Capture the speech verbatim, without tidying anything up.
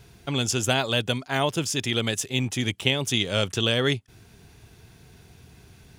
Hamlin says that led them out of city limits into the county of Tulare.